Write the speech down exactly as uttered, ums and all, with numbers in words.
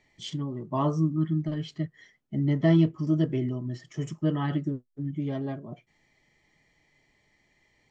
için oluyor. Bazılarında işte yani neden yapıldığı da belli olmuyor. Mesela çocukların ayrı gömüldüğü yerler var.